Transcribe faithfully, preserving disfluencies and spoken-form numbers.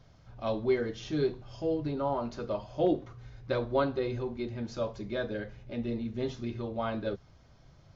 uh, where it should, holding on to the hope that one day he'll get himself together and then eventually he'll wind up